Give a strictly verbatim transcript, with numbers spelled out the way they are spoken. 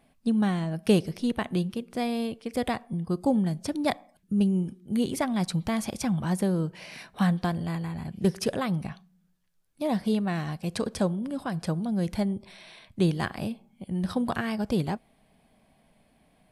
Nhưng mà kể cả khi bạn đến cái giai, cái giai đoạn cuối cùng là chấp nhận, mình nghĩ rằng là chúng ta sẽ chẳng bao giờ hoàn toàn là, là, là được chữa lành cả. Nhất là khi mà cái chỗ trống, cái khoảng trống mà người thân để lại không có ai có thể lấp.